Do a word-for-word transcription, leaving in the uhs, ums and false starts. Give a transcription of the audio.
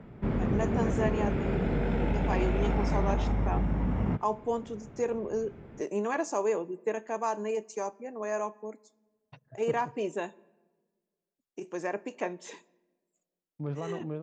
Na Tanzânia, epá, eu vinha com saudades de cá, ao ponto de ter, e não era só eu, de ter acabado na Etiópia, no aeroporto, a ir à Pisa. E depois era picante. Mas lá não, mas